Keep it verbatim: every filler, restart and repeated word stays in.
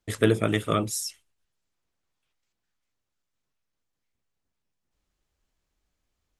يختلف عليه خالص.